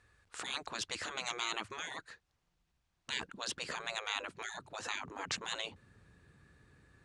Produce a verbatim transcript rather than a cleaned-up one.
Frank was becoming a man of mark. That was becoming a man of mark without much money.